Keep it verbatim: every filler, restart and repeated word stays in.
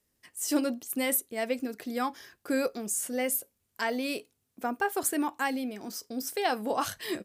sur notre business et avec notre client qu'on se laisse aller, enfin pas forcément aller, mais on, on se fait avoir